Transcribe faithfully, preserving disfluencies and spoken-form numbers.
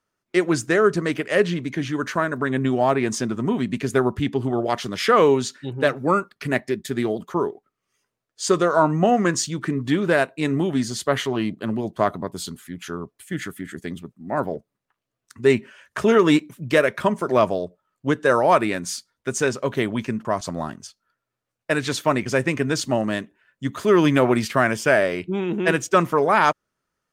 it was there to make it edgy because you were trying to bring a new audience into the movie because there were people who were watching the shows mm-hmm. that weren't connected to the old crew. So there are moments you can do that in movies, especially, and we'll talk about this in future, future, future things with Marvel. They clearly get a comfort level with their audience that says, okay, we can cross some lines. And it's just funny because I think in this moment, you clearly know what he's trying to say, mm-hmm. and it's done for laughs.